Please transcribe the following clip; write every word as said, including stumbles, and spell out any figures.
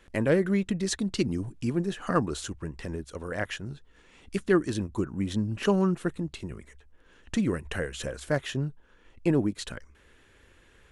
and I agree to discontinue even this harmless superintendence of our actions, if there isn't good reason shown for continuing it, to your entire satisfaction, in a week's time.